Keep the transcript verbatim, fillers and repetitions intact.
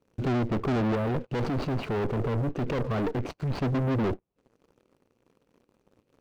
L'autorité coloniale, l'association étant un voûté cabral expulsé des Mulets.